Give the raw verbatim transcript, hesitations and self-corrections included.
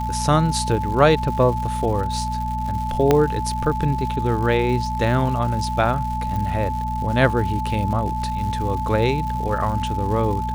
The sun stood right above the forest, and poured its perpendicular rays down on his back and head whenever he came out into a glade or onto the road.